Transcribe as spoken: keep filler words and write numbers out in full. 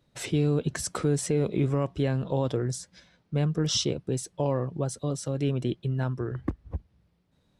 Few exclusive European orders, membership with all was also limited in number.